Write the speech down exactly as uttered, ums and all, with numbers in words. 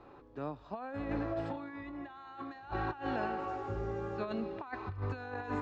Doch heut früh nahm er alles und packte es